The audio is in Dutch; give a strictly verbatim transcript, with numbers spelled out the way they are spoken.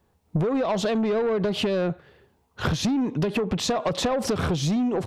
Wil je als mbo'er dat je gezien, dat je op hetzelfde gezien of